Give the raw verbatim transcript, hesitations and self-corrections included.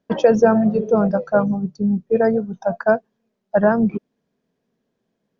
gice za mugitondo akankubita imipira y'ubutaka arambwira ati